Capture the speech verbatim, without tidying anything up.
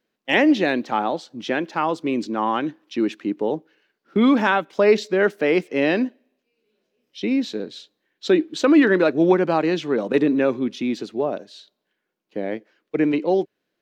and Gentiles, Gentiles means non-Jewish people, who have placed their faith in Jesus. So some of you are going to be like, well, what about Israel? They didn't know who Jesus was. Okay? But in the Old